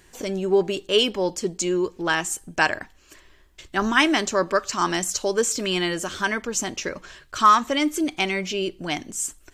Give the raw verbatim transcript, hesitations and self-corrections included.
and you will be able to do less better. Now, my mentor, Brooke Thomas, told this to me, and it is one hundred percent true. Confidence and energy wins.